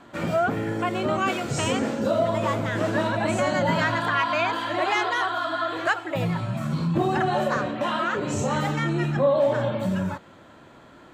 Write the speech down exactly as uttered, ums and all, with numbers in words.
Oh, kanino nga yung pen? Diana. Diana, Diana sa atin? Diana, gaplet. Karpusa. Ha? Diana, karpusa.